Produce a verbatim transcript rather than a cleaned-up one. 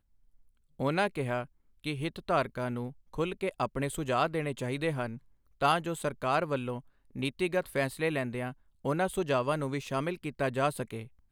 ਉਨ੍ਹਾਂ ਕਿਹਾ ਕਿ ਹਿਤਧਾਰਕਾਂ ਨੂੰ ਖੁੱਲ੍ਹ ਕੇ ਆਪਣੇ ਸੁਝਾਅ ਦੇਣੇ ਚਾਹੀਦੇ ਹਨ ਤਾਂ ਜੋ ਸਰਕਾਰ ਵੱਲੋਂ ਨੀਤੀਗਤ ਫ਼ੈਸਲੇ ਲੈਂਦਿਆਂ ਉਨ੍ਹਾਂ ਸੁਝਾਵਾਂ ਨੂੰ ਵੀ ਸ਼ਾਮਿਲ ਕੀਤਾ ਜਾ ਸਕੇ।